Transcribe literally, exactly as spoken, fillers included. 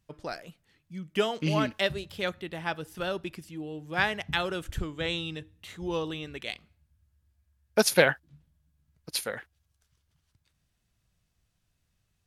play. You don't mm-hmm. want every character to have a throw because you will run out of terrain too early in the game. That's fair. That's fair.